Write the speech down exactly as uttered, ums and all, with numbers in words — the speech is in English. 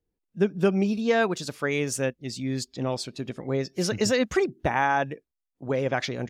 the the media, which is a phrase that is used in all sorts of different ways, is, mm-hmm. is a pretty bad way of actually